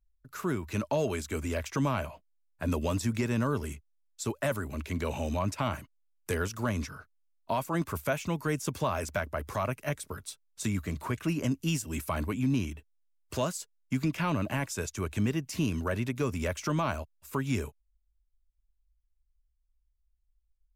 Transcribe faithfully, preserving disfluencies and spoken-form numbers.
crew can always go the extra mile, and the ones who get in early so everyone can go home on time. There's Grainger, offering professional-grade supplies backed by product experts so you can quickly and easily find what you need. Plus, you can count on access to a committed team ready to go the extra mile for you.